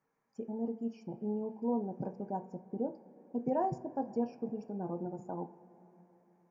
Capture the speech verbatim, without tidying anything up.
энергично и неуклонно продвигаться вперед, опираясь на поддержку международного сообщества.